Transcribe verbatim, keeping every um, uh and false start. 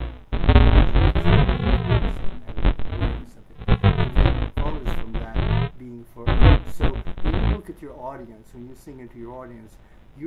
follows from that being for. So when you look at your audience, when you sing into your audience,